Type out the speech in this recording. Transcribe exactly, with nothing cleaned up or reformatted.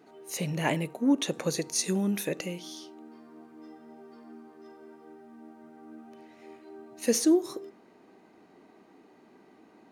Finde eine gute Position für dich. Versuch